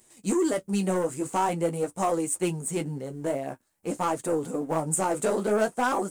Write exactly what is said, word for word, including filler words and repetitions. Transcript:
You let me know if you find any of Polly's things hidden in there. If I've told her once, I've told her a thousand.